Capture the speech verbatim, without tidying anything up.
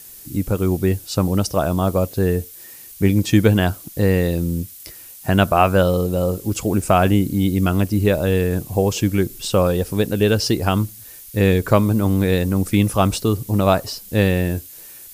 i Paris-Roubaix, som understreger meget godt, øh, hvilken type han er. Øh, han har bare været, været utrolig farlig i, i mange af de her øh, hårde cykelløb, så jeg forventer lidt at se ham øh, komme med nogle, øh, nogle fine fremstød undervejs. Øh,